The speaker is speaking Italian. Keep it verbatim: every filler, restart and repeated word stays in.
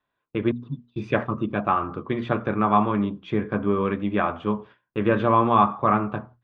e quindi ci si affatica tanto. Quindi ci alternavamo ogni circa due ore di viaggio e viaggiavamo a quaranta,